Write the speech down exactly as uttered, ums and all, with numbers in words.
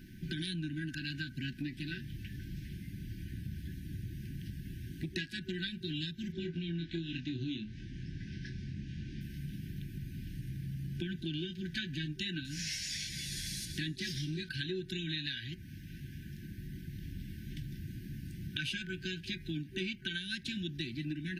तणाव निर्माण करण्याचा प्रयत्न केला की त्याचा परिणाम कोल्हापूर पोटनिवडणुकीवरती होईल. पण कोल्हापूरच्या जनतेनं त्यांचे भोंगे खाली उतरवलेले आहेत. अशा प्रकारचे कोणतेही तणावाचे मुद्दे जे निर्माण